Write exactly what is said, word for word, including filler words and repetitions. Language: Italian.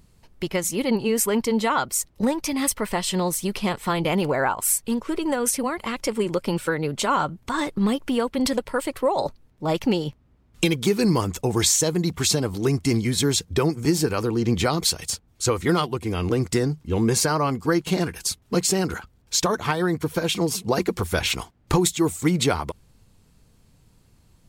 Because you didn't use LinkedIn Jobs. LinkedIn has professionals you can't find anywhere else, including those who aren't actively looking for a new job, but might be open to the perfect role, like me. In a given month, over seventy percent of LinkedIn users don't visit other leading job sites. So if you're not looking on LinkedIn, you'll miss out on great candidates, like Sandra. Start hiring professionals like a professional. Post your free job.